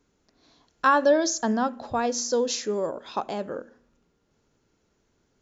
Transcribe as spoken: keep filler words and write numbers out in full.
Others are not quite so sure, however.